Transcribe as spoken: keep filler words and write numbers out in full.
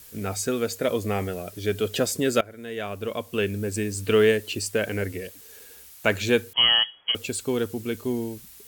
na Silvestra oznámila, že dočasně zahrne jádro a plyn mezi zdroje čisté energie. Takže pro Českou republiku